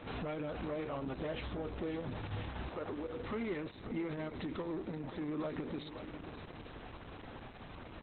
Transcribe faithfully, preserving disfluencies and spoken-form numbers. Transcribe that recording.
right on, right on the dashboard there. But with the Prius, you have to go into like a this